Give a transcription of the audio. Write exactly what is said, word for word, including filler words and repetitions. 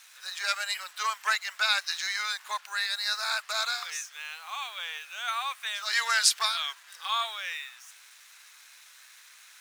Did you have any, when doing Breaking Bad, did you incorporate any of that, badass? Always, man, always. They're all famous. So you were inspired? Um, always.